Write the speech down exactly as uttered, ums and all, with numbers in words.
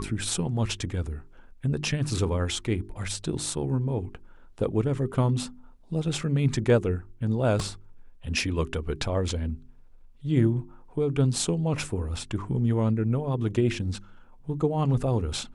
through so much together, and the chances of our escape are still so remote that whatever comes, let us remain together unless," and she looked up at Tarzan, "you, who have done so much for us, to whom you are under no obligations, will go on without us,